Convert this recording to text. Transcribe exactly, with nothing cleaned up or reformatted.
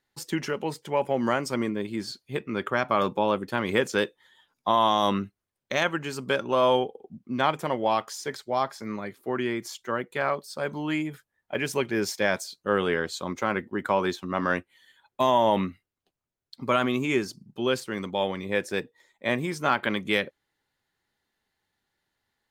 two triples, twelve home runs. I mean, the, he's hitting the crap out of the ball every time he hits it. Um, average is a bit low, not a ton of walks, six walks and like forty-eight strikeouts, I believe. I just looked at his stats earlier, so I'm trying to recall these from memory. Um, but I mean, he is blistering the ball when he hits it, and he's not going to get